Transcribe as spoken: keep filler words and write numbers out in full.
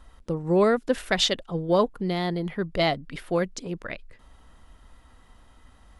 The roar of the freshet awoke Nan in her bed before daybreak.